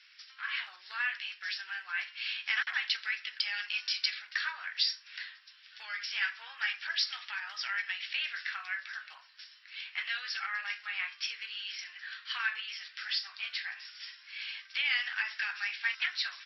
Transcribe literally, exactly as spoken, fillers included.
I have a lot of papers in my life, and I like to break them down into different colors. For example, my personal files are in my favorite color, purple. And those are like my activities and hobbies and personal interests. Then I've got my financial